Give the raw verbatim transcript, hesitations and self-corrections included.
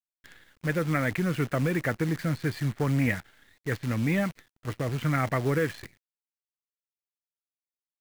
Μετά την ανακοίνωση ότι τα μέρη κατέληξαν σε συμφωνία. Η αστυνομία προσπαθούσε να απαγορεύσει